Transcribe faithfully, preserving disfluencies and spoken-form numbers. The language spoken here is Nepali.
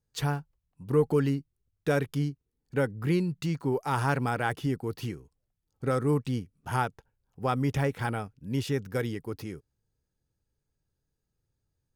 माछा, ब्रोकोली, टर्की र ग्रिन टीको आहारमा राखिएको थियो र रोटी, भात वा मिठाई खान निषेध गरिएको थियो।